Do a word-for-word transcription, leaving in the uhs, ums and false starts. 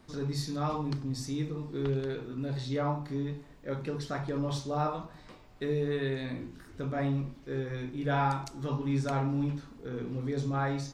tradicional, muito conhecido uh, na região, que é aquele que está aqui ao nosso lado, uh, que também uh, irá valorizar muito, uh, uma vez mais,